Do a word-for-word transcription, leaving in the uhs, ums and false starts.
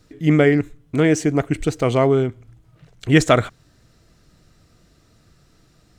e-mail no jest jednak już przestarzały, jest archaiczny.